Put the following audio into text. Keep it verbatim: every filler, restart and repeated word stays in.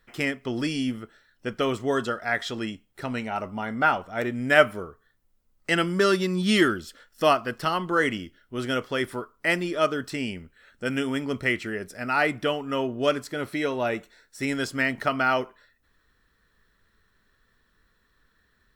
I can't believe that those words are actually coming out of my mouth. I had never, in a million years, thought that Tom Brady was going to play for any other team than New England Patriots. And I don't know what it's going to feel like seeing this man come out